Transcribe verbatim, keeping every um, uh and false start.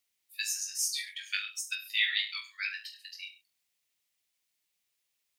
physicist who develops the theory of relativity.